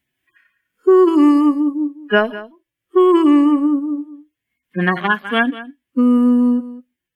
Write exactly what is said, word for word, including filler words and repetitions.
Ooh, go, ooh. And the last one, ooh.